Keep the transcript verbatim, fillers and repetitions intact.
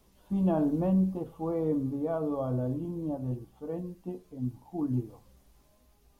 Finalmente fue enviado a la línea del frente en julio.